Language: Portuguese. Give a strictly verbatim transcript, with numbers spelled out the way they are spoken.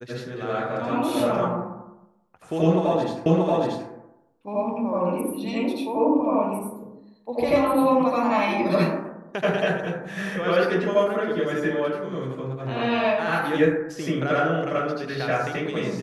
Deixa eu ver lá. Forno Paulista. Forno Paulista. Forno Paulista. Gente, Forno Paulista. Por que não Forno Parnaíba? Eu acho que é de uma por aqui, vai ser um ótimo nome, Forno Parnaíba. Ah, e assim, para não, pra não te deixar sem conhecer,